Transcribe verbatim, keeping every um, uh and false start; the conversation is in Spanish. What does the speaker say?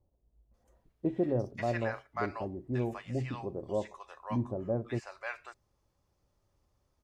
Es el hermano, es el hermano del fallecido, del fallecido músico de rock, músico de rock Luis Alberto. Luis Alberto.